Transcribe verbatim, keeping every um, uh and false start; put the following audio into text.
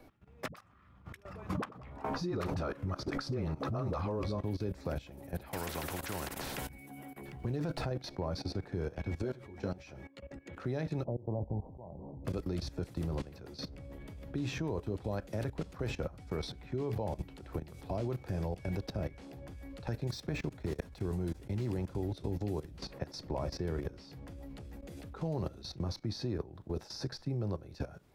Ceiling tape must extend under horizontal Z flashing at horizontal joints. Whenever tape splices occur at a vertical junction, create an overlapping splice of at least fifty millimeters. Be sure to apply adequate pressure for a secure bond between the plywood panel and the tape, taking special care to remove any wrinkles or voids at splice areas. Corners must be sealed with sixty millimeter